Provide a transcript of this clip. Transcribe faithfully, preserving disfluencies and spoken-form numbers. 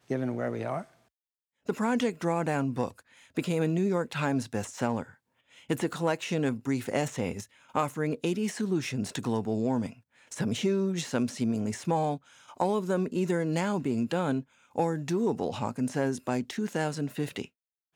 given where we are. The Project Drawdown book became a New York Times bestseller. It's a collection of brief essays offering eighty solutions to global warming, some huge, some seemingly small, all of them either now being done or doable, Hawkins says, by two thousand fifty.